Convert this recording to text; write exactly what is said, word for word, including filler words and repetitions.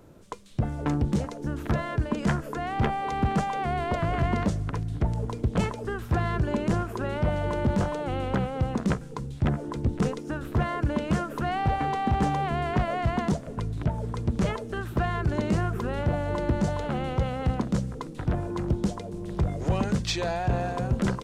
Child,